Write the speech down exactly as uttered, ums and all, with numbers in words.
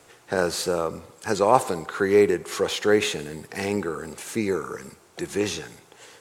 has um, has often created frustration and anger and fear and division